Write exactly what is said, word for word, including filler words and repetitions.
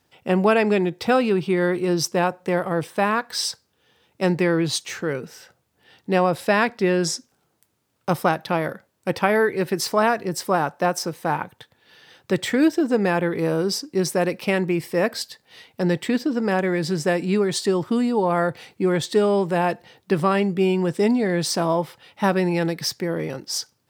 And what I'm going to tell you here is that there are facts and there is truth. Now, a fact is a flat tire. A tire, if it's flat, it's flat. That's a fact. The truth of the matter is, is that it can be fixed. And the truth of the matter is, is that you are still who you are. You are still that divine being within yourself having an experience.